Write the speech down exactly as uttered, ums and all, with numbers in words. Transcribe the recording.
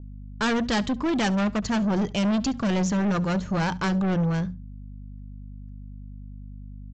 আৰু তাতোকৈ ডাঙৰ কথা হ'ল এমিটি কলেজৰ লগত হোৱা আগ্ৰনোৱা